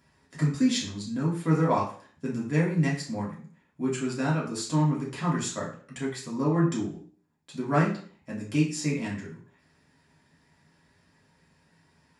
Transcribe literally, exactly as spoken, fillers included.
The completion was no further off than the very next morning, which was that of the storm of the counterscarp betwixt the lower Dule, to the right, and the gate Saint Andrew.